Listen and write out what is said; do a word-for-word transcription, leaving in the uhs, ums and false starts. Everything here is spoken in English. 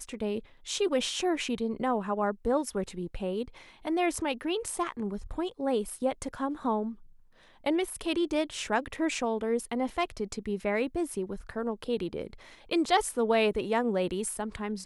Yesterday, she was sure she didn't know how our bills were to be paid, and there's my green satin with point lace yet to come home." And Miss Katydid shrugged her shoulders and affected to be very busy with Colonel Katydid, in just the way that young ladies sometimes